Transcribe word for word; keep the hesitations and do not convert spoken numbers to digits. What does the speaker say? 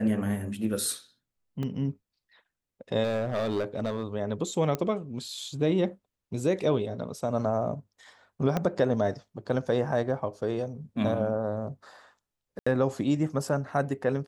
تانية معاها مش دي بس. م-م. أه هقول لك انا ب- يعني بص، هو انا اعتبر مش زيك مش زيك قوي يعني. مثلا انا أنا بحب اتكلم عادي، بتكلم في اي حاجه حرفيا. امم. أه لو في ايدي مثلا حد يتكلم